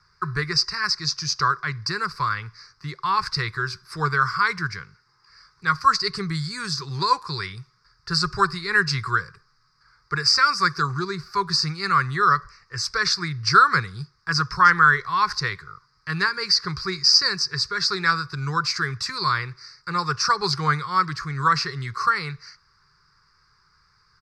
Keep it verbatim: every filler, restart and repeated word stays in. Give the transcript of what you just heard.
Our biggest task is to start identifying the off-takers for their hydrogen. Now, first, it can be used locally to support the energy grid. But it sounds like they're really focusing in on Europe, especially Germany, as a primary off-taker. And that makes complete sense, especially now that the Nord Stream two line and all the troubles going on between Russia and Ukraine